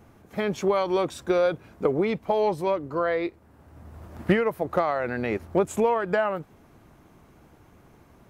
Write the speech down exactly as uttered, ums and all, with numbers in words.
Pinch weld looks good. The weep holes look great. Beautiful car underneath. Let's lower it down.